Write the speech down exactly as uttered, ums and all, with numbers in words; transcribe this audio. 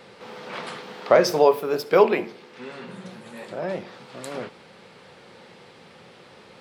Praise the Lord for this building. Mm. Hey.